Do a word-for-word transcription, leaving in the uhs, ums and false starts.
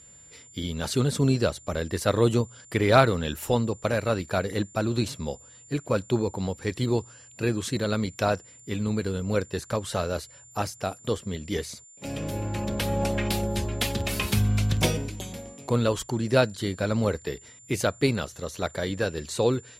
Y Naciones Unidas para el Desarrollo crearon el Fondo para Erradicar el Paludismo, el cual tuvo como objetivo reducir a la mitad el número de muertes causadas hasta dos mil diez. Con la oscuridad llega la muerte. Es apenas tras la caída del sol